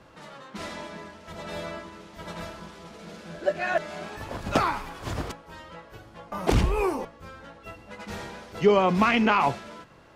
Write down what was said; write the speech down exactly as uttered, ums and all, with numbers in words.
Look out! You're mine now!